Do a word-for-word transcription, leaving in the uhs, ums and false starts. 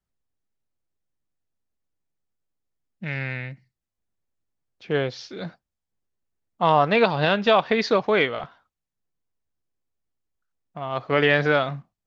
嗯，确实。哦，那个好像叫黑社会吧？啊，核联社。